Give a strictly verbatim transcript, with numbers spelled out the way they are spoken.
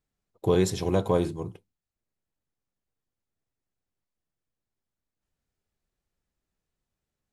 كويسه، شغلها كويس برضو.